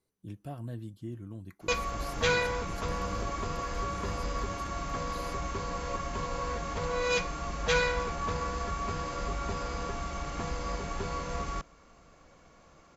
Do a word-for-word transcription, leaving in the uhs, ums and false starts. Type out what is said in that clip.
Il part naviguer le long des côtes françaises et espagnoles.